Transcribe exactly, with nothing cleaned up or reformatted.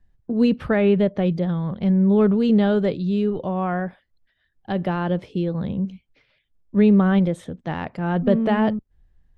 we pray that they don't. And Lord, we know that you are a God of healing. Remind us of that, God. But mm. that